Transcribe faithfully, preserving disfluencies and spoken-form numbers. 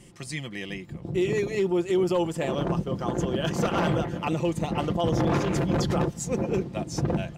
presumably illegal. It, it, it was it was overturned by Blackpool Council, yes, and, and the hotel and the policy was since been scrapped. That's uh,